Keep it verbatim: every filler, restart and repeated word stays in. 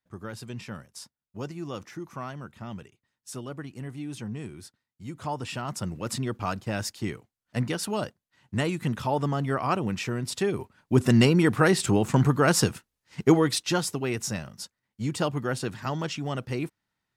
Progressive Insurance. Whether you love true crime or comedy, celebrity interviews or news, you call the shots on what's in your podcast queue. And guess what? Now you can call them on your auto insurance too with the Name Your Price tool from Progressive. It works just the way it sounds. You tell Progressive how much you want to pay.